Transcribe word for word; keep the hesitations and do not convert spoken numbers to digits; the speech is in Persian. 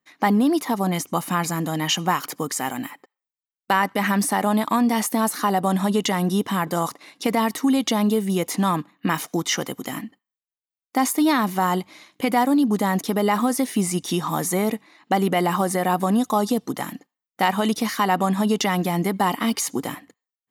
و نمی‌توانست با فرزندانش وقت بگذراند. بعد به همسران آن دسته از خلبان‌های جنگی پرداخت که در طول جنگ ویتنام مفقود شده بودند. دسته اول پدرانی بودند که به لحاظ فیزیکی حاضر ولی به لحاظ روانی غایب بودند، در حالی که خلبان‌های جنگنده برعکس بودند.